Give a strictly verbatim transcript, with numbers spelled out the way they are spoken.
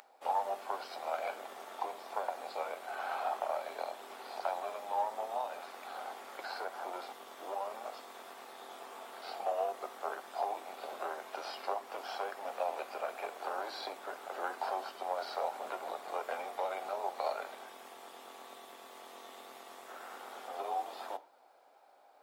normal person. I had good friends. I, I, uh, I live a normal life, except for this one small but very potent and very destructive segment of it that I kept very secret, very close to myself, and didn't let, let anybody know about it.